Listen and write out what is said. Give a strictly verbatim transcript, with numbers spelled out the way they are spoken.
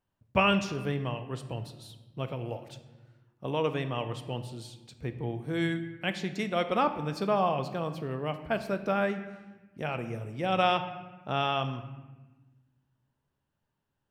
bunch of email responses, like a lot. A lot of email responses to people who actually did open up and they said, oh, I was going through a rough patch that day, yada, yada, yada. Um,